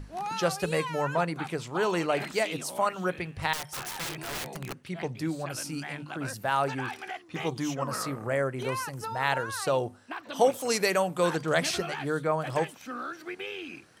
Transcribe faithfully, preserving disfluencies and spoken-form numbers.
just to make more money, because really, like, yeah, it's fun ripping packs. People do want to see increased value. People do want to see rarity. Those things matter. So hopefully they don't go the direction that you're going. Hope